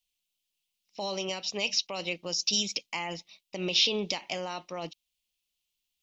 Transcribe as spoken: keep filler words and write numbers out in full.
Falling Up's next project was teased as the Mission Da Ella project.